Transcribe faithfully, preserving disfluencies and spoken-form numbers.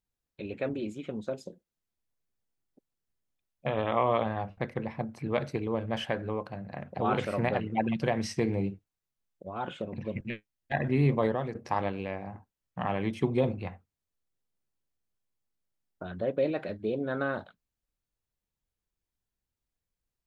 اللي كان بيأذيه في المسلسل. اه آه، انا فاكر لحد دلوقتي اللي هو المشهد اللي هو كان اول وعرش الخناقه اللي ربنا. بعد ما طلع من السجن دي. وعرش ربنا. الخناقه دي فيرالت على ال على اليوتيوب جامد يعني. فده يبين لك قد ايه ان انا